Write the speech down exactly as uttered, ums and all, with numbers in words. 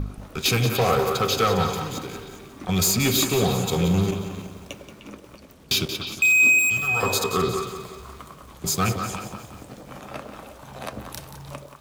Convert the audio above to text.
The Chang five touched down on Tuesday, on the Sea of Storms on the moon. Lunar rocks to Earth. It's night.